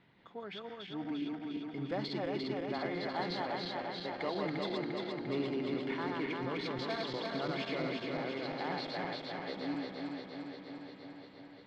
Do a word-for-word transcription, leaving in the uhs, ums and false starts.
Of course, will be investigating various aspects that go into making the package more successful and understanding various aspects that we